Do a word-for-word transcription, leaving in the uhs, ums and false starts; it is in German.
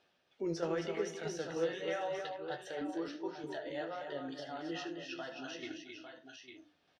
Unser heutiges Tastaturlayout hat seinen Ursprung in der Ära der mechanischen Schreibmaschinen.